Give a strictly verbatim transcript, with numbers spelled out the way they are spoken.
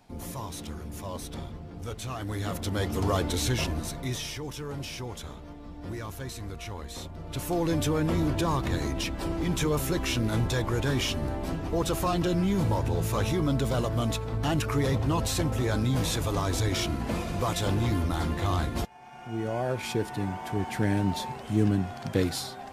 Faster and faster. The time we have to make the right decisions is shorter and shorter. We are facing the choice to fall into a new dark age, into affliction and degradation, or to find a new model for human development and create not simply a new civilization, but a new mankind. We are shifting to a transhuman base.